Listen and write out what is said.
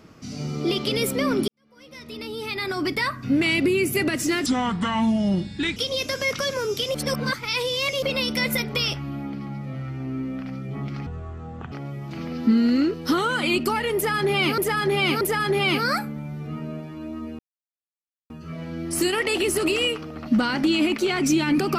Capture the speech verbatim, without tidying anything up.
लेकिन इसमें उनकी तो कोई गलती नहीं है ना नोबिता। मैं भी इससे बचना चाहता हूँ, लेकिन ये तो बिल्कुल मुमकिन है ही है, नहीं भी नहीं कर सकते। हम्म, हाँ एक और इंसान है, इंसान है, इंसान है। हाँ? सुनो टेकिसुगी, बात ये है कि आज जियान को